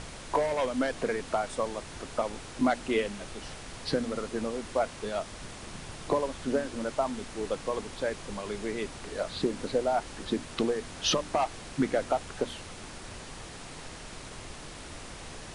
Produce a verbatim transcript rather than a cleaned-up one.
kolme metriä taisi olla tota, mäkiennätys. Sen verran siinä on hypätty ja kolmaskymmenesensimmäinen tammikuuta kolmekymmentäseitsemän oli vihitty ja siitä se lähti. Sitten tuli sota, mikä katkaisi